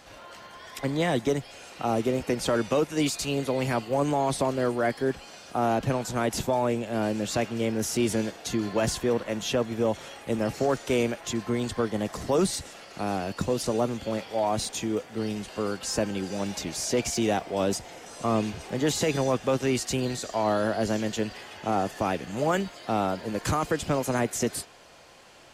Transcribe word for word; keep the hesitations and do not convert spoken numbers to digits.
and yeah, getting uh, getting things started. Both of these teams only have one loss on their record. Uh, Pendleton Heights falling uh, in their second game of the season to Westfield, and Shelbyville in their fourth game to Greensburg in a close, uh, close eleven-point loss to Greensburg, seventy-one to sixty. That was. Um, and just taking a look, both of these teams are, as I mentioned, uh, five and one uh, in the conference. Pendleton Heights sits